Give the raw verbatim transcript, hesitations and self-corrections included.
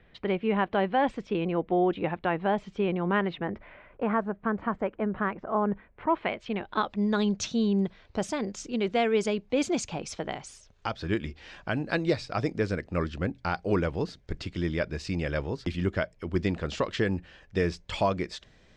that if you have diversity in your board, you have diversity in your management, it has a fantastic impact on profits, you know, up nineteen percent. You know, there is a business case for this. Absolutely. And and yes, I think there's an acknowledgement at all levels, particularly at the senior levels. If you look at within construction, there's targets